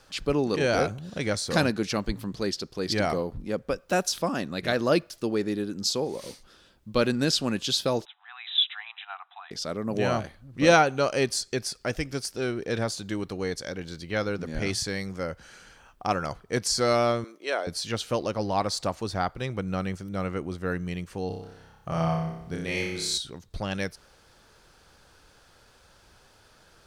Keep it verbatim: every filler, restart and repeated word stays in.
but a little yeah, bit. I guess so. Kind of go jumping from place to place yeah. to go. Yeah, but that's fine. Like, I liked the way they did it in Solo. But in this one, it just felt really strange and out of place. I don't know yeah. why. But. Yeah, no, it's, it's, I think that's the, it has to do with the way it's edited together, the yeah. pacing, the, I don't know. It's, um, yeah, it's just felt like a lot of stuff was happening, but none of, none of it was very meaningful. Uh, the names of planets.